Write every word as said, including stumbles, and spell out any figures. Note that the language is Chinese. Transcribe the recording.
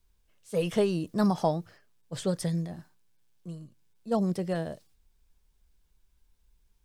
谁可以那么红？我说真的，你用这个